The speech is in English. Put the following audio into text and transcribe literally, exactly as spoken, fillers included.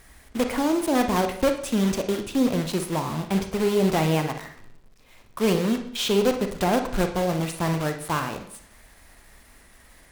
The cones are about fifteen to eighteen inches long and three in diameter. Green, shaded with dark purple on their sunward sides.